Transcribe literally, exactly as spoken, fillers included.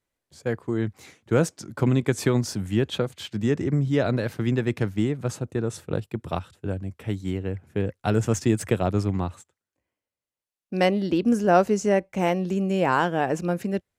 Sehr cool. Du hast Kommunikationswirtschaft studiert, eben hier an der F H Wien der W K W. Was hat dir das vielleicht gebracht für deine Karriere, für alles, was du jetzt gerade so machst? Mein Lebenslauf ist ja kein linearer. Also man findet